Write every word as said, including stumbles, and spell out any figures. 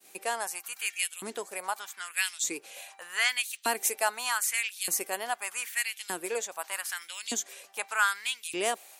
Να ζητείτε η διαδρομή των χρημάτων στην οργάνωση. Δεν έχει υπάρξει καμία ασέλγεια σε κανένα παιδί. Φέρεται να δήλωσε ο πατέρας Αντώνιος και προανήγγειλε